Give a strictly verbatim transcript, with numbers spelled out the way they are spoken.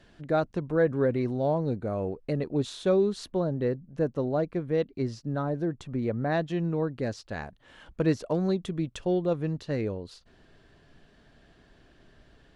got the bread ready long ago, and it was so splendid that the like of it is neither to be imagined nor guessed at, but is only to be told of in tales.